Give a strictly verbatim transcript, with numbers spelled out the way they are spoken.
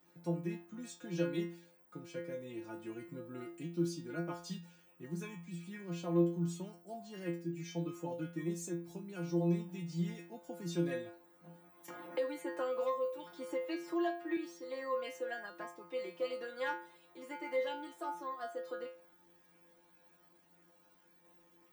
Attendez plus que jamais. Comme chaque année, Radio Rythme Bleu est aussi de la partie. Et vous avez pu suivre Charlotte Coulson en direct du champ de foire de Tenay, cette première journée dédiée aux professionnels. Et oui, c'est un grand retour qui s'est fait sous la pluie, Léo, mais cela n'a pas stoppé les Calédoniens. Ils étaient déjà mille cinq cents à s'être déplacés.